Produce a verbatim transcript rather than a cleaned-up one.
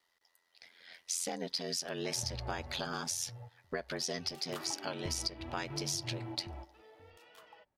Senators are listed by class. Representatives are listed by district.